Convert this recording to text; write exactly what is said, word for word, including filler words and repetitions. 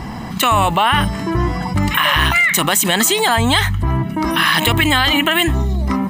Coba. Ah, coba gimana sih nyalainnya? Ah, cobain nyalain ini, Pravin.